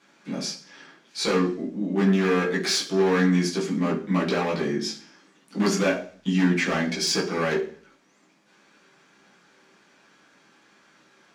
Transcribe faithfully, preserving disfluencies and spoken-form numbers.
So when you're exploring these different mo- modalities, was that you trying to separate